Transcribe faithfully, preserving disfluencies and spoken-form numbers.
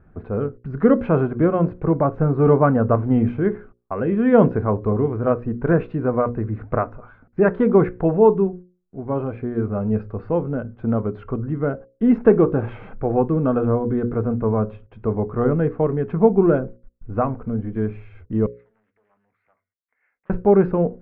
Z grubsza rzecz biorąc, próba cenzurowania dawniejszych, ale i żyjących autorów z racji treści zawartych w ich pracach. Z jakiegoś powodu uważa się je za niestosowne, czy nawet szkodliwe i z tego też powodu należałoby je prezentować czy to w okrojonej formie, czy w ogóle zamknąć gdzieś i... Te spory są